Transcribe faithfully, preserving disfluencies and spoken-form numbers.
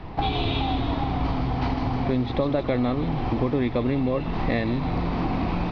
To install the kernel, go to recovery mode and